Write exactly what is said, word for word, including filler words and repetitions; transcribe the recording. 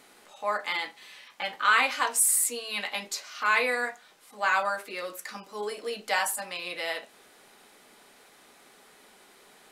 important. And I have seen entire flower fields completely decimated